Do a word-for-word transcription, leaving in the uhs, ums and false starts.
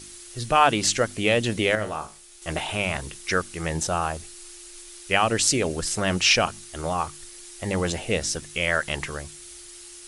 His body struck the edge of the airlock, and a hand jerked him inside. The outer seal was slammed shut and locked, and there was a hiss of air entering.